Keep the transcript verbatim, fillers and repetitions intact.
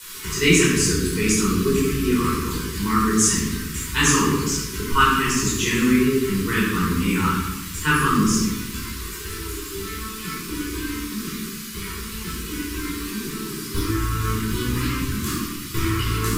Today's episode is based on the Wikipedia article, Margaret Sanger. As always, the podcast is generated and read by an A I. Have fun listening.